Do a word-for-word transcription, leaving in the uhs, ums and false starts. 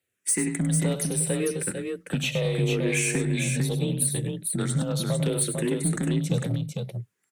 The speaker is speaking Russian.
Все рекомендации Совета, включая его решение и резолюции, должны рассматриваться Третьим комитетом.